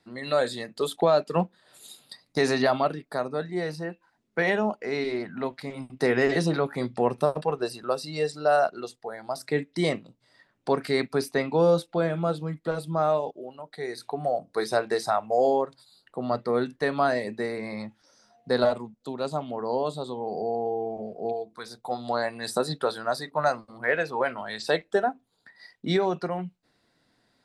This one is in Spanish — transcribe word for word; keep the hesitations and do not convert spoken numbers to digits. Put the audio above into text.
en mil novecientos cuatro, que se llama Ricardo Eliezer, pero eh, lo que interesa y lo que importa, por decirlo así, es la, los poemas que él tiene, porque pues tengo dos poemas muy plasmados, uno que es como pues al desamor, como a todo el tema de, de, de las rupturas amorosas o, o, o pues como en esta situación así con las mujeres, o bueno, etcétera, y otro